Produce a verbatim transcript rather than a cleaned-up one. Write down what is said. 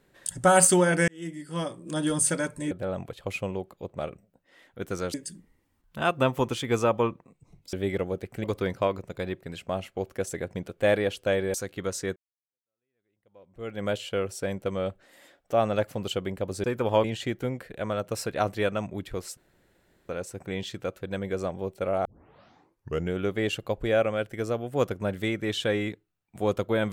Pár szó erejéig, ha nagyon szeretnéd. De nem vagy hasonlók, ott már ötezer. Hát nem fontos igazából, végre volt egy kligatóink hallgatnak egyébként is más podcasteket, mint a terjes terjes kibeszélt. Inkább a Bernie Messer szerintem uh, talán a legfontosabb inkább az, hogy szerintem a clean sheetünk, emellett az, hogy Adrian nem úgy hozta ezt a clean sheetet, hogy nem igazán volt rá nőlövés a kapujára, mert igazából voltak nagy védései, voltak olyan